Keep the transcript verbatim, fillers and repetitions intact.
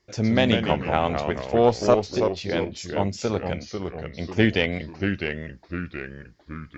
to many, many compounds, compounds with four substituents on silicon, on silicon including, including, including, including